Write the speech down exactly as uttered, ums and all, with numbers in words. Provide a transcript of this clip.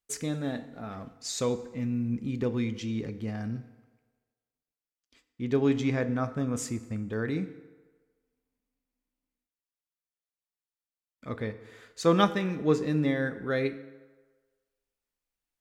Scan that uh, soap in E W G again. E W G had nothing. Let's see, Think Dirty. Okay, so nothing was in there, right?